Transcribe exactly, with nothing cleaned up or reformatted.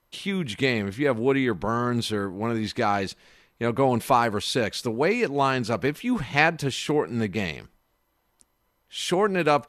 huge game. If you have Woody or Burns or one of these guys, you know, going five or six, the way it lines up, if you had to shorten the game, shorten it up